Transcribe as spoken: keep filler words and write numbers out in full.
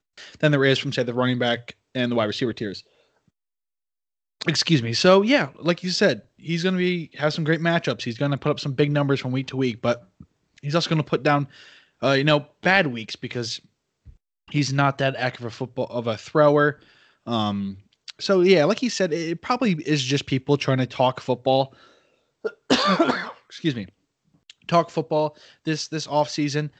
than there is from, say, the running back and the wide receiver tiers. Excuse me. So, yeah, like you said, he's going to be have some great matchups. He's going to put up some big numbers from week to week, but he's also going to put down, uh, you know, bad weeks because he's not that active a football of a thrower. Um, so, yeah, like he said, it probably is just people trying to talk football. Excuse me. Talk football this this offseason.